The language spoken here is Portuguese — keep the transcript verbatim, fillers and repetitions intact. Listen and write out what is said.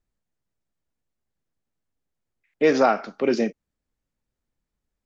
Exato. Por exemplo,